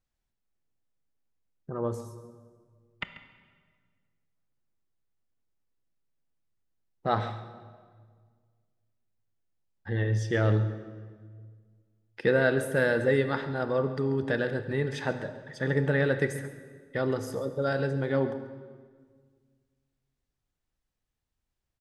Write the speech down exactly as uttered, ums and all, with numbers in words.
انا بس. صح. ماشي يلا. كده لسه زي ما احنا برضو تلاتة اتنين، مفيش حد، شكلك انت اللي تكسب. يلا السؤال ده بقى لازم اجاوبه.